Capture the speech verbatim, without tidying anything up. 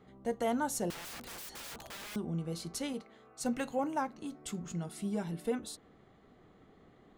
der danner Salafit Universitet, som blev grundlagt i tusind og fireoghalvfems